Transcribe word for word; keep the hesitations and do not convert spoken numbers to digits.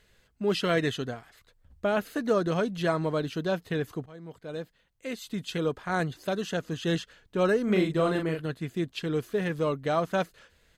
مشاهده شده است. بر اساس داده‌های جمع‌آوری شده از تلسکوپ‌های مختلف، اچ تی چهل و پنج صد و شصت و شش دارای میدان مغناطیسی چهل و سه هزار گاوس است